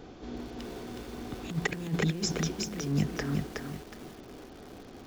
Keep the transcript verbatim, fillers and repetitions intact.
Интернет есть, есть, нет, нет.